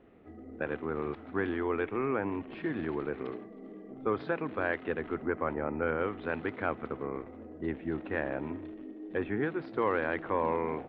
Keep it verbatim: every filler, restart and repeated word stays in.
that it will thrill you a little and chill you a little. So settle back, get a good grip on your nerves, and be comfortable, if you can, as you hear the story I call